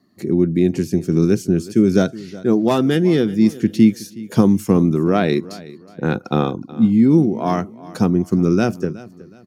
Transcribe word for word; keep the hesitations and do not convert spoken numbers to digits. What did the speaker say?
it would be interesting for the listeners too, is that, you know, while many of these critiques come from the right, uh, um, you are coming from the left.